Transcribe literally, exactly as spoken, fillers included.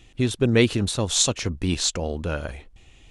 He's been making himself such a beast all day.